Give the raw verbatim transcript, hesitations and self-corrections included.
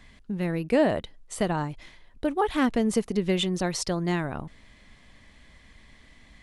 "Very good," said I, "but what happens if the divisions are still narrow?"